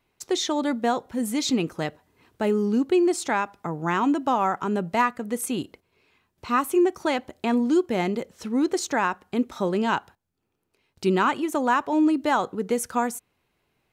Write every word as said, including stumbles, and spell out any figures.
the shoulder belt positioning clip by looping the strap around the bar on the back of the seat, passing the clip and loop end through the strap and pulling up. Do not use a lap-only belt with this car seat.